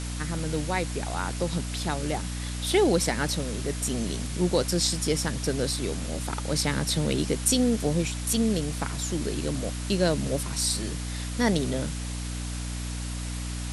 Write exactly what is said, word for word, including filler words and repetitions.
他们的外表啊都很漂亮，所以我想要成为一个精灵。如果这世界上真的是有魔法，我想要成为一个精，我会精灵法术的一个魔一个魔法师。那你呢？